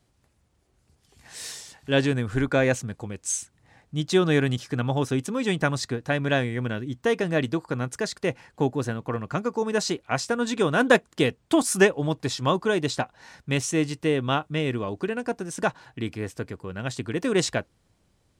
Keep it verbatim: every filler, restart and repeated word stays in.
ラジオネーム古川休め米津。日曜の夜に聞く生放送、いつも以上に楽しく、タイムラインを読むなど一体感があり、どこか懐かしくて、高校生の頃の感覚を思い出し、明日の授業なんだっけと素で思ってしまうくらいでした。メッセージテーマメールは送れなかったですが、リクエスト曲を流してくれて嬉しかった